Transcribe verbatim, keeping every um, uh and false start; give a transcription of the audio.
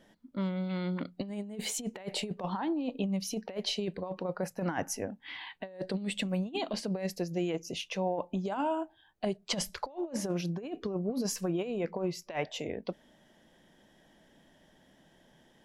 Не, не всі течії погані і не всі течії про прокрастинацію. Тому що мені особисто здається, що я частково завжди пливу за своєю якоюсь течією.